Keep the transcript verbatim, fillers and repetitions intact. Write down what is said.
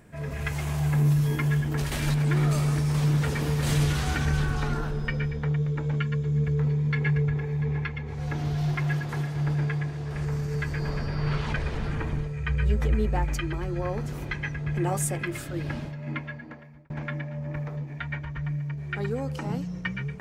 You get me back to my world, and I'll set you free. Are you okay?